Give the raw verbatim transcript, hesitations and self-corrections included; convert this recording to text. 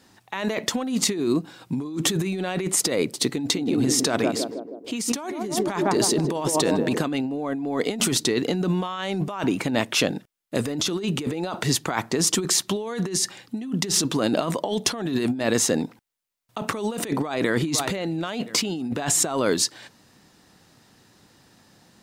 and at twenty-two moved to the United States to continue his studies. He started his practice in Boston, becoming more and more interested in the mind-body connection, eventually giving up his practice to explore this new discipline of alternative medicine. A prolific writer, he's penned nineteen bestsellers,